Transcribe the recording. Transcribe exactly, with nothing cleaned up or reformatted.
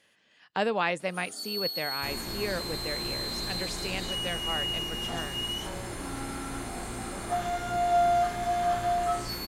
Otherwise, they might see with their eyes, hear with their ears, understand with their heart, and return.